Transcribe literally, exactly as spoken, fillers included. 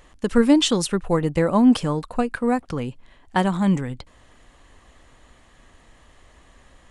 The provincials reported their own killed quite correctly, at a hundred.